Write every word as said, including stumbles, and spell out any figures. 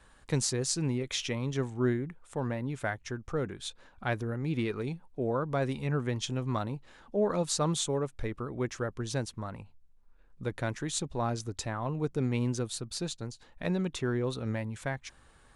consists in the exchange of rude for manufactured produce, either immediately or by the intervention of money or of some sort of paper which represents money. The country supplies the town with the means of subsistence and the materials of manufacture.